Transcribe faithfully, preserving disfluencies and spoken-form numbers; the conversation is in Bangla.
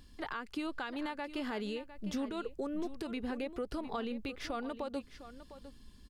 আকিও কামিনাগাকে হারিয়ে জুডোর উন্মুক্ত বিভাগে প্রথম অলিম্পিক স্বর্ণপদক